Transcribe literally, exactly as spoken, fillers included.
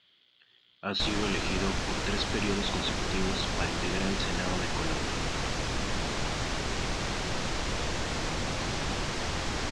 Ha sido elegido por tres períodos consecutivos para integrar el Senado de Colombia.